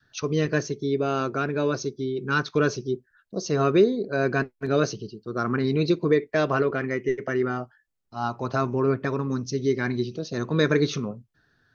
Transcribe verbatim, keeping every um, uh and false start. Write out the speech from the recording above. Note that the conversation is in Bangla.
ছবি আঁকা শিখি বা গান গাওয়া শিখি, নাচ করা শিখি। তো সেভাবেই আহ, গান গাওয়া শিখেছি। তো তার মানে এই নয় যে খুব একটা ভালো গান গাইতে পারি বা আহ, কোথাও বড় একটা কোনো মঞ্চে গিয়ে গান গেছি, তো সেরকম ব্যাপার কিছু নয়।